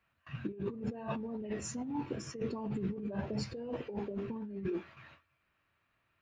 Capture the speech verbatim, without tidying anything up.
Le boulevard Mohamed cinq s'étend du boulevard Pasteur au rond-point Neyo.